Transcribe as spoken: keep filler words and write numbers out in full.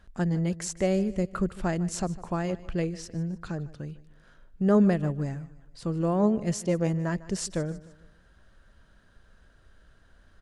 On the next day they could find some quiet place in the country, no matter where, so long as they were not disturbed